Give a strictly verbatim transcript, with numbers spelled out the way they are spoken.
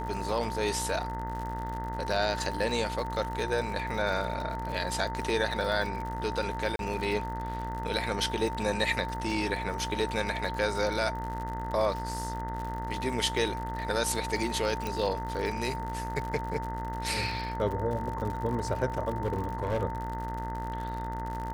بنظام زي الساعة. فده خلاني افكر كده ان احنا يعني ساعات كتير احنا بقى نفضل نتكلم نقول ايه، نقول احنا مشكلتنا ان احنا كتير، احنا مشكلتنا ان احنا كذا. لا خالص، مش دي المشكلة، احنا بس محتاجين شوية نظام، فاهمني؟ طب هي ممكن تكون مساحتها أكبر من القاهرة.